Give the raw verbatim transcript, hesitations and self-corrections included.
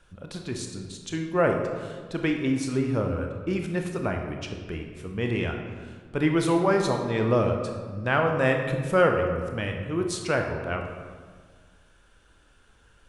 at a distance too great to be easily heard, even if the language had been familiar. But he was always on the alert, now and then conferring with men who had straggled out